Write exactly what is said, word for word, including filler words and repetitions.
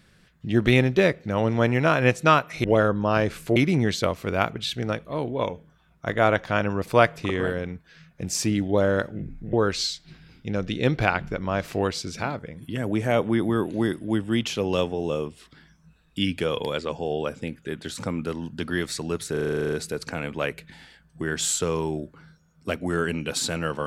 you're being a dick, knowing when you're not. And it's not where am I hating yourself for that, but just being like, oh, whoa, I got to kind of reflect here right. and, and see where worse, you know, the impact that my force is having. Yeah, we have, we, we're, we're, we've reached a level of ego as a whole. I think that there's come the degree of solipsis that's kind of like, we're so, like we're in the center of our